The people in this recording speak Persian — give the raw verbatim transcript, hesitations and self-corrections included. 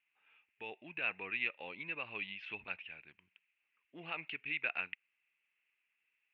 با او درباره آیین بهایی صحبت کرده بود. او هم که پی به